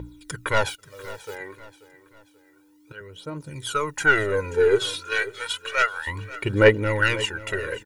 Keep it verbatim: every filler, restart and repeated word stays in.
The Casanova thing. There was something so true in this that Miss Clevering could make no answer to it.